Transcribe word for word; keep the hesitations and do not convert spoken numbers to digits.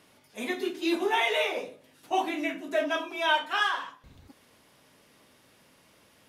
এইটা তুই কি হুনাইলে ফকিনের পুতের নাম মিয়া খা